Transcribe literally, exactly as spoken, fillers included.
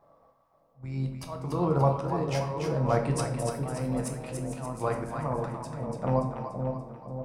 we talked a little bit about the intro, and like it's like it's like it's like the